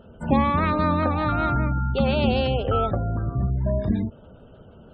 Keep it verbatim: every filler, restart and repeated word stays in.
sky, yeah.